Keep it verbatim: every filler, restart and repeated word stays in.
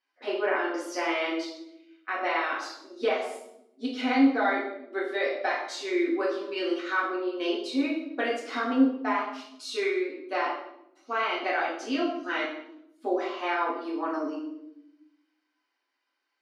people to understand about, yes, you can go revert back to working really hard when you need to, but it's coming back to that plan, that ideal plan for how you want to live.